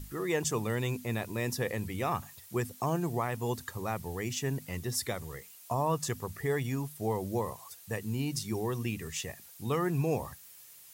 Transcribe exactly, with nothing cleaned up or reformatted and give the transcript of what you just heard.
experiential learning in Atlanta and beyond, with unrivaled collaboration and discovery, all to prepare you for a world that needs your leadership. Learn more